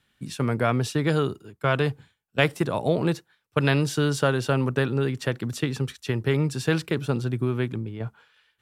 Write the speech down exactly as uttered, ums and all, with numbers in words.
som man gør med sikkerhed, gør det rigtigt og ordentligt. På den anden side, så er det så en model ned i ChatGPT, som skal tjene penge til selskabet, sådan, så de kan udvikle mere.